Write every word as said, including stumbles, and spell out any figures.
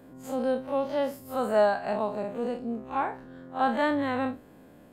So the protest was uh, about a protecting part. Uh, then uh,